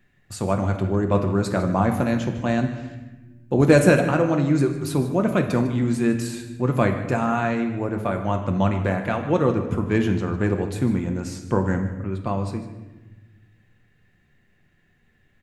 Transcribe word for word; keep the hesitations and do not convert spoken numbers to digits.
so I don't have to worry about the risk out of my financial plan. But with that said, I don't want to use it. So what if I don't use it? What if I die? What if I want the money back out? What other provisions are available to me in this program or this policy?